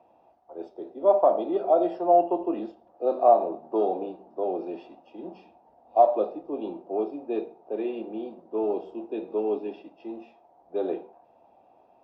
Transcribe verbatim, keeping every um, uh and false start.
Respectiva familie are și un autoturism. În anul două mii douăzeci și cinci a plătit un impozit de trei mii două sute douăzeci și cinci de lei.